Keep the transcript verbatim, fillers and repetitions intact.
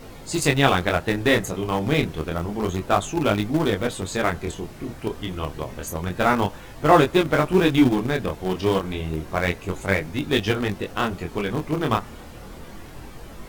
Si segnala anche la tendenza ad un aumento della nuvolosità sulla Liguria e verso sera anche su tutto il nord-ovest. Aumenteranno però le temperature diurne dopo giorni parecchio freddi, leggermente anche quelle notturne, ma